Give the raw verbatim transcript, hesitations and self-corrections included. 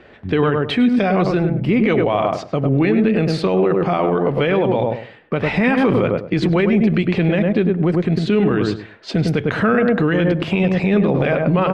There were two thousand gigawatts of wind and solar power available, but half of it is waiting to be connected with consumers since the current grid can't handle that much.